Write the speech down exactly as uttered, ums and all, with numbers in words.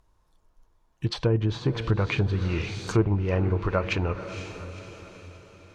It stages six productions a year, including the annual production of